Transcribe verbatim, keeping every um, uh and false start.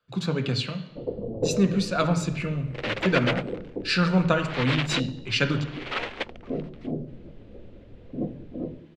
Coût de fabrication. Disney plus avance ses pions prudemment. Changement de tarif pour Unity et Shadow.